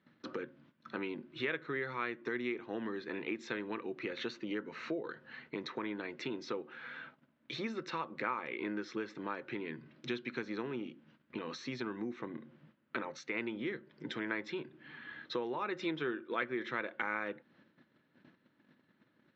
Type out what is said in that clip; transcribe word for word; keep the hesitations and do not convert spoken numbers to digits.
But I mean, he had a career-high thirty-eight homers and an eight seventy-one O P S just the year before in twenty nineteen. So he's the top guy in this list, in my opinion, just because he's only, you know, a season removed from an outstanding year in twenty nineteen. So a lot of teams are likely to try to add